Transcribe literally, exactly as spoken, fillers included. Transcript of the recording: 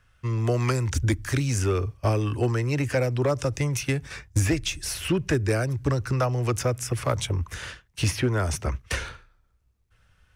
moment de criză al omenirii care a durat, atenție, zeci, sute de ani până când am învățat să facem chestiunea asta.